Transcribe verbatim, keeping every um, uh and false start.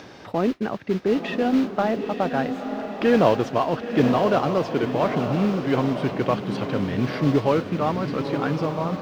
Freunden auf dem Bildschirm bei Papageis. Genau, das war auch genau der Anlass für die Forschung. Hm, die haben sich gedacht, das hat ja Menschen geholfen damals, als sie einsam waren.